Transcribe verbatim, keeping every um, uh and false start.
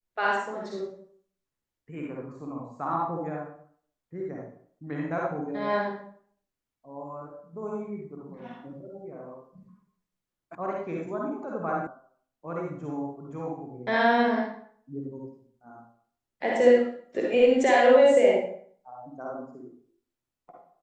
पास पहुँचूँ। ठीक है, तो सुनो, सांप हो गया, ठीक है, मेंढक हो गया, हाँ। और दो ही मेंढक हो गया, और एक केचुआ नहीं होता जो बारीक, और एक जो जोक हो गया। हाँ। ये दो। हाँ। अच्छा, तो इन चारों में से? हाँ, इन चारों में से।